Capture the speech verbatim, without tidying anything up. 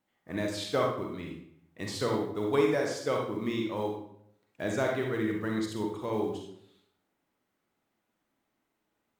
And that stuck with me. And so the way that stuck with me, oh, as I get ready to bring us to a close,